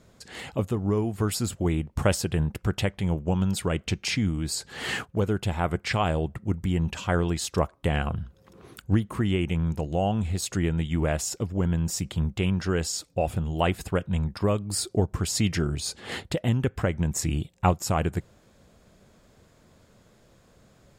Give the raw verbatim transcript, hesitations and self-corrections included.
of the Roe versus Wade precedent protecting a woman's right to choose whether to have a child would be entirely struck down, recreating the long history in the U S of women seeking dangerous, often life-threatening drugs or procedures to end a pregnancy outside of the